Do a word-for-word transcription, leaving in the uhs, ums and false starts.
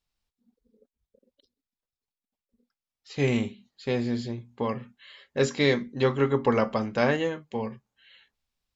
Sí, sí, sí, sí. Por, es que yo creo que por la pantalla, por,